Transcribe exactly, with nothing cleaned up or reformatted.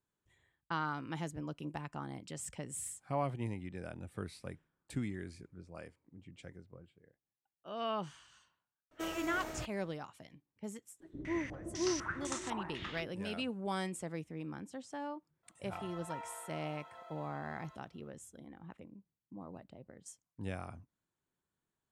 Um, my husband looking back on it just because. How often do you think you did that in the first like two years of his life? Would you check his blood sugar? Oh, not terribly often because it's, it's a little tiny baby, right? Like yeah. maybe once every three months or so if yeah. he was like sick or I thought he was, you know, having more wet diapers. Yeah.